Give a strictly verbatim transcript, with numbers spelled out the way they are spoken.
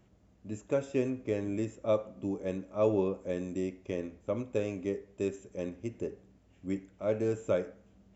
Discussion can last up to an hour and they can sometime get tense and heated with other side